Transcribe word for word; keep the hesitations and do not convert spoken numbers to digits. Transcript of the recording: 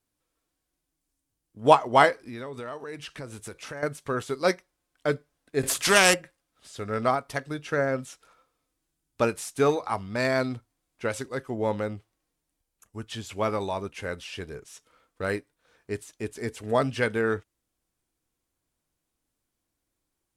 Why? Why? You know, they're outraged because it's a trans person. Like, a, it's drag, so they're not technically trans, but it's still a man dressing like a woman, which is what a lot of trans shit is, right? It's it's it's one gender.